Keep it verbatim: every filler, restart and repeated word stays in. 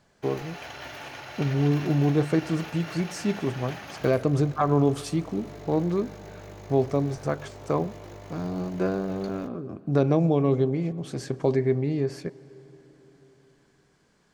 O mundo, o mundo é feito de picos e de ciclos, não é? Se calhar estamos a entrar num novo ciclo onde voltamos à questão ah, da, da não monogamia, não sei se é poligamia, se é